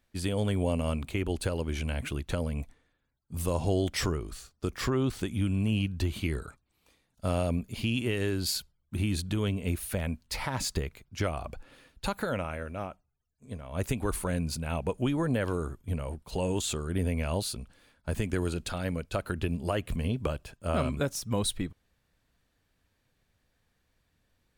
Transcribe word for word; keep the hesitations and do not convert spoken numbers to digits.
He's the only one on cable television actually telling the whole truth, the truth that you need to hear. Um, he is, he's doing a fantastic job. Tucker and I are not, you know, I think we're friends now, but we were never, you know, close or anything else. And I think there was a time when Tucker didn't like me, but um, no, that's most people.